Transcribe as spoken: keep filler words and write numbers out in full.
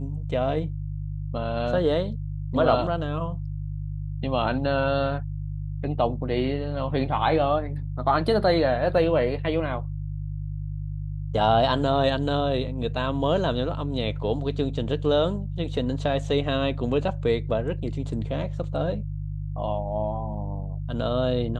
Trời, mà sao vậy? Mở rộng ra nào. Nhưng mà anh uh, Trân Tùng thì huyền thoại rồi, mà còn anh chết ti rồi, ti của vậy hay chỗ nào? Trời anh ơi, anh ơi, người ta mới làm giám đốc âm nhạc của một cái chương trình rất lớn, chương trình Anh Trai Say Hi cùng với Rap Việt và rất nhiều chương trình khác sắp tới. Ồ. Anh ơi,